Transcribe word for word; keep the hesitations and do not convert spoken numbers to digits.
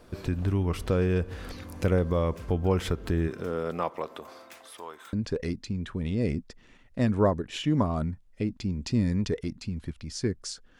Drugo što je, treba poboljšati uh, naplatu svojih. To eighteen twenty-eight, and Robert Schumann, eighteen ten to eighteen fifty-six,